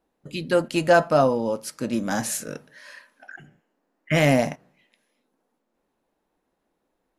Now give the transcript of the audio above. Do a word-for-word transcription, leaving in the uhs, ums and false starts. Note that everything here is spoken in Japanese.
時々ガパオを作ります。ええ。